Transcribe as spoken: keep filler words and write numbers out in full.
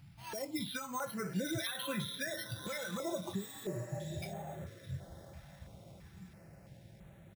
Thank you so much, but this is actually sick. Look at, look at the